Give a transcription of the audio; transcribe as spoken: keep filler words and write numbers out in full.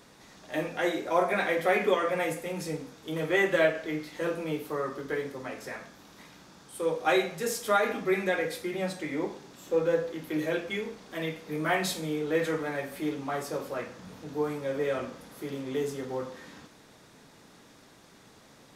And I, organ I try to organize things in, in a way that it helped me for preparing for my exam. So I just try to bring that experience to you so that it will help you, and it reminds me later when I feel myself like going away or feeling lazy about